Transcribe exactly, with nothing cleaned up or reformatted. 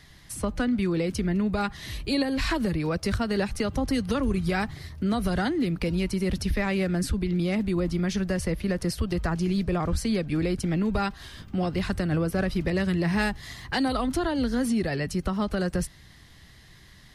خاصة بولاية منوبة إلى الحذر واتخاذ الاحتياطات الضرورية نظرا لإمكانية ارتفاع منسوب المياه بوادي مجردة سافلة السد التعديلي بالعروسية بولاية منوبة، موضحة الوزارة في بلاغ لها أن الأمطار الغزيرة التي تهاطلت